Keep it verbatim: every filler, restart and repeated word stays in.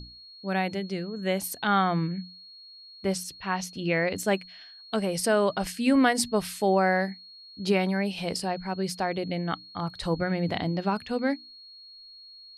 what I did do this um this past year. It's like, okay, so a few months before January hit, so I probably started in October, maybe the end of October.